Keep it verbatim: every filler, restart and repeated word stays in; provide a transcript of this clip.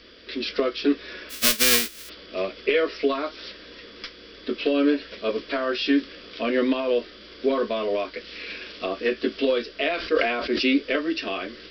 construction of a uh, air flap deployment of a parachute on your model water bottle rocket. Uh, it deploys after apogee every time.